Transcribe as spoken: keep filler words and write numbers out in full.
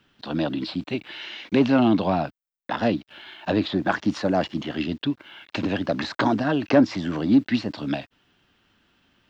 notre maire d'une cité, mais dans un endroit pareil, avec ce marquis de Solage qui dirigeait tout, qu'un véritable scandale qu'un de ses ouvriers puisse être maire.